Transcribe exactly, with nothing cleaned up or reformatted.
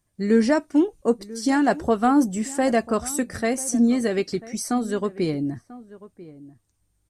Le Japon obtient la province du fait d'accords secrets signés avec les puissances européennes.